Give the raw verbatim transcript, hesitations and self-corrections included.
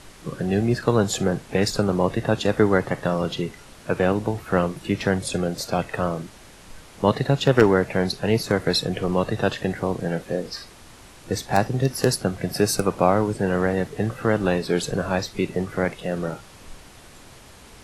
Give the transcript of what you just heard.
a new musical instrument based on the Multitouch Everywhere technology, available from future instruments dot com. Multitouch Everywhere turns any surface into a multitouch control interface. This patented system consists of a bar with an array of infrared lasers and a high-speed infrared camera.